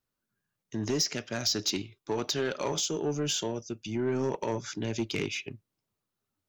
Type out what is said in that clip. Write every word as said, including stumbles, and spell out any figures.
In this capacity, Porter also oversaw the Bureau of Navigation.